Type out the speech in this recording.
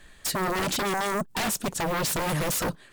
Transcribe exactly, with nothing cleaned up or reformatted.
to launching new aspects of your side hustle.